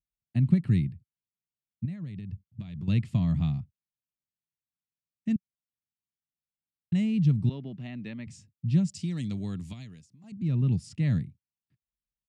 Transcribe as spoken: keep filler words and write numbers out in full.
and Quick Read. Narrated by Blake Farha. In an age of global pandemics, just hearing the word virus might be a little scary.